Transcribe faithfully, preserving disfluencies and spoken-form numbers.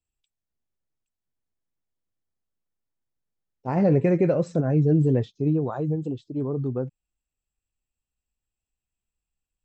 تعالى، انا كده كده اصلا عايز انزل اشتري، وعايز انزل اشتري برضو بدل.